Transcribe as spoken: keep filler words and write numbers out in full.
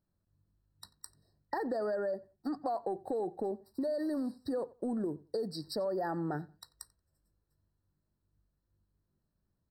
E dewere mkpọ okooko n'elu mpio ụlọ eji chọọ ya mma.